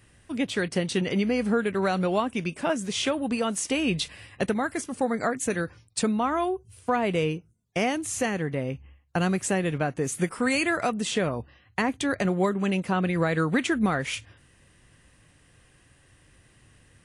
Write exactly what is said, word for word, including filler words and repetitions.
will get your attention, and you may have heard it around Milwaukee because the show will be on stage at the Marcus Performing Arts Center tomorrow, Friday, and Saturday, and I'm excited about this. The creator of the show, actor and award-winning comedy writer Richard Marsh,